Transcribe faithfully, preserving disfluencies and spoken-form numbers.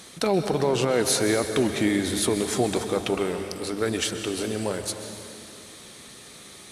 Да, продолжается и оттоки инвестиционных фондов, которые заграничных, кто занимается